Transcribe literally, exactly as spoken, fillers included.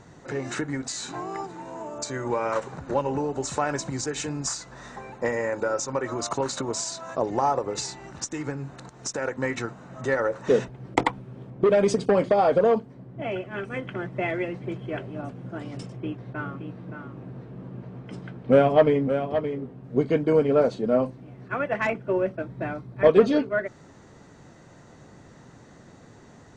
Paying tributes to uh, one of Louisville's finest musicians and uh, somebody who is close to us, a lot of us, Stephen Static Major Garrett. Good. B ninety-six point five, hello? Hey, um, I just want to say I really appreciate y'all playing Steve's song. Steve's song. Well, I mean, well, I mean, we couldn't do any less, you know? Yeah. I went to high school with him, so. Oh, I did you?